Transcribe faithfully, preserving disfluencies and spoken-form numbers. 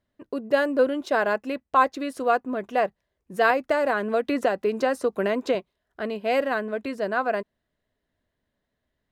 उद्यान धरून शारांतली पाचवी सुवात म्हटल्यार जायत्या रानवटी जातींच्या सुकण्यांचें आनी हेर रानवटी जनावरांचें